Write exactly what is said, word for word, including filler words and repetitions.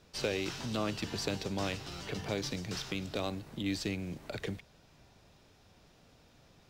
Say ninety percent of my composing has been done using a computer.